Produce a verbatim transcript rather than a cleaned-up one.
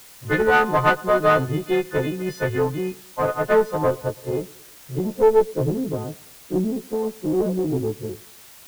बिरला महात्मा गांधी के करीबी सहयोगी और अटल समर्थक थे, जिनसे वे पहली बार उन्नीस सौ सोलह में मिले थे।